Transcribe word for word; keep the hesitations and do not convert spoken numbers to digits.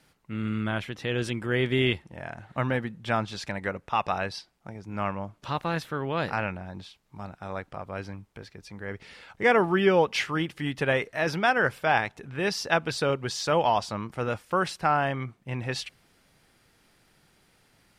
Mm, mashed potatoes and gravy. Yeah. Or maybe John's just going to go to Popeyes, like it's normal. Popeyes for what? I don't know. I just want I like Popeyes and biscuits and gravy. I got a real treat for you today. As a matter of fact, this episode was so awesome. For the first time in history,